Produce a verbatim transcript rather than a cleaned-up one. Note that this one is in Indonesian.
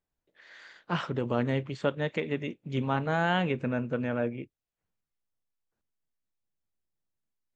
Ah, udah banyak episodenya kayak jadi gimana gitu nontonnya lagi.